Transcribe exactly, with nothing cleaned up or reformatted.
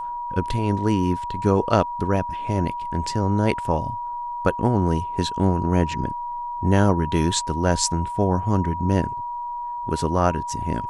obtained leave to go up the Rappahannock until nightfall, but only his own regiment, now reduced to less than four hundred men, was allotted to him.